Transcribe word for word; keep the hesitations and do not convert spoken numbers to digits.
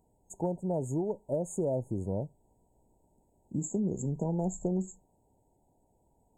Enquanto no azul, S Fs, né? Isso mesmo. Então nós temos